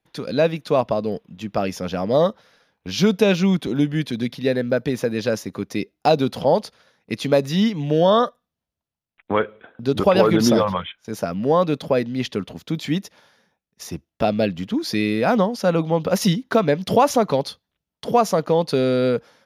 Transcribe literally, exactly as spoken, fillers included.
la victoire pardon, du Paris Saint-Germain. Je t'ajoute le but de Kylian Mbappé, ça déjà c'est coté à deux trente. Et tu m'as dit moins ouais, de trois virgule cinq. C'est ça, moins de trois virgule cinq, je te le trouve tout de suite. C'est pas mal du tout. C'est... Ah non, ça l'augmente pas. Ah si, quand même, trois virgule cinquante. trois virgule cinquante euh,